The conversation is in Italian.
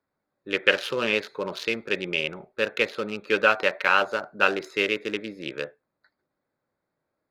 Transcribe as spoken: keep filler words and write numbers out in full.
Le persone escono sempre di meno perché sono inchiodate a casa dalle serie televisive.